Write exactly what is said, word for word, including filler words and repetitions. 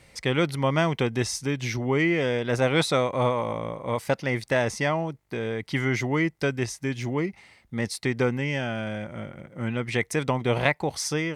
Parce que là, du moment où tu as décidé de jouer, euh, Lazarus a, a, a fait l'invitation, euh, qui veut jouer, tu as décidé de jouer, mais tu t'es donné un, un objectif, donc de raccourcir